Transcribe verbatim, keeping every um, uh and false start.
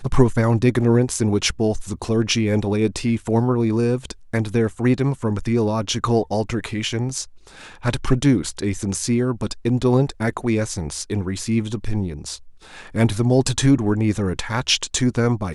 the profound ignorance in which both the clergy and laity formerly lived, and their freedom from theological altercations, had produced a sincere but indolent acquiescence in received opinions, and the multitude were neither attached to them by